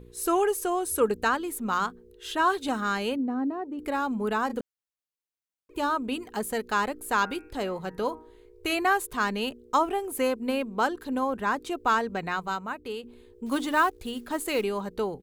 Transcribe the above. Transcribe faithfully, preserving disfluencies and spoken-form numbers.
સોળસો સુડતાલીસમાં શાહજહાંએ નાના દીકરા મુરાદ ત્યાં બિનઅસરકારક સાબિત થયો હતો તેના સ્થાને ઔરંગઝેબને બલ્ખનો રાજ્યપાલ બનાવવા માટે ગુજરાતથી ખસેડ્યો હતો.